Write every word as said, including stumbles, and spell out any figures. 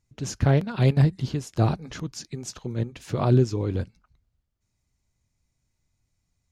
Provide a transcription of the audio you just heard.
Gibt es kein einheitliches Datenschutzinstrument für alle Säulen.